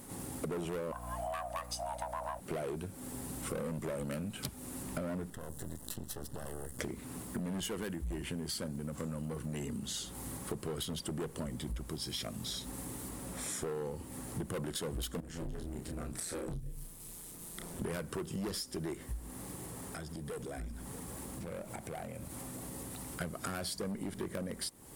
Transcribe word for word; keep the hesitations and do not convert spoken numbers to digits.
That's where I applied for employment. I want to talk to the teachers directly. The Ministry of Education is sending up a number of names for persons to be appointed to positions. For the Public Service Commission is meeting on Thursday. They had put yesterday as the deadline for applying. I've asked them if they can extend